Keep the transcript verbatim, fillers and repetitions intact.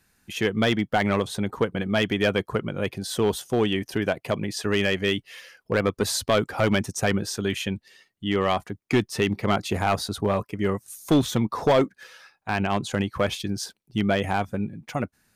Sure, it may be Bang and Olufsen equipment, it may be the other equipment that they can source for you through that company, Serene A V, whatever bespoke home entertainment solution you're after. Good team come out to your house as well, give you a fulsome quote and answer any questions you may have, and, and trying to